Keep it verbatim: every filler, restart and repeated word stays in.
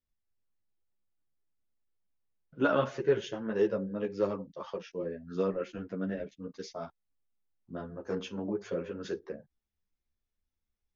لا ما افتكرش احمد عيد عبد الملك ظهر متاخر شويه، يعني ظهر ألفين وثمانية ألفين وتسعة، ما, ما كانش موجود في ألفين وستة يعني.